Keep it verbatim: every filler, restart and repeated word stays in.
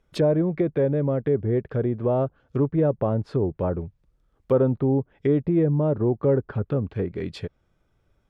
વિચાર્યું કે તેને માટે ભેટ ખરીદવા રૂપિયા પાંચસો ઉપાડું, પરંતુ એ ટી એમમાં રોકડ ખતમ થઈ ગઈ છે.